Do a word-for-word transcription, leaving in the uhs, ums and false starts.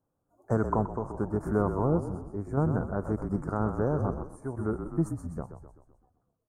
Elle comporte des fleurs roses et jaunes avec des grains verts sur le pistil.